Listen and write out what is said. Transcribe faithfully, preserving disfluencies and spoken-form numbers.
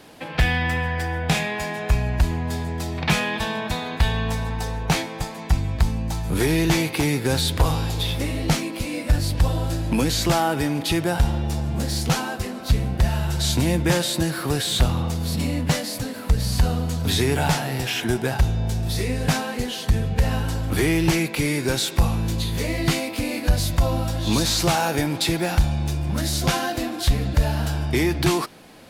Великий Господь, великий Господь, мы славим Тебя, мы славим Тебя. С небесных высот, с небесных высот, взираешь, любя, взираешь, любя. Великий Господь, великий Господь, мы славим Тебя, мы славим Тебя. И Дух